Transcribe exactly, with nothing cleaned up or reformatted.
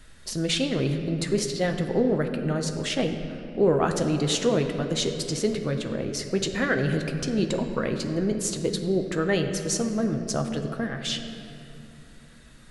Some machinery had been twisted out of all recognisable shape, or utterly destroyed by the ship's disintegrator rays, which apparently had continued to operate in the midst of its warped remains for some moments after the crash.